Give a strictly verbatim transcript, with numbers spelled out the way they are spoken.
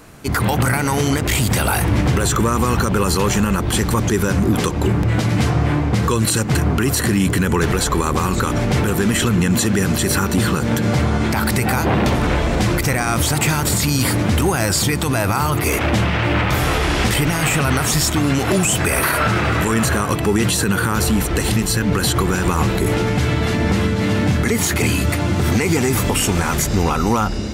k obranou nepřítele. Blesková válka byla založena na překvapivém útoku. Koncept Blitzkrieg neboli blesková válka byl vymyšlen Němci během třicátých let. Taktika, která v začátcích druhé světové války přinášela nacistům úspěch. Vojenská odpověď se nachází v technice bleskové války. Blitzkrieg v neděli v osmnáct nula nula